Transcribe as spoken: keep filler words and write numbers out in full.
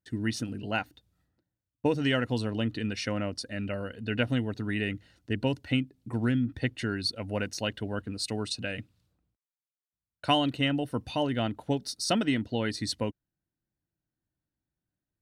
who recently left. Both of the articles are linked in the show notes and are they're definitely worth reading. They both paint grim pictures of what it's like to work in the stores today. Colin Campbell for Polygon quotes some of the employees he spoke